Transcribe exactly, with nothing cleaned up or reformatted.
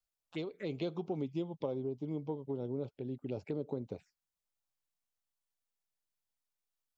¿Qué- ¿En qué ocupo mi tiempo para divertirme un poco con algunas películas? ¿Qué me cuentas?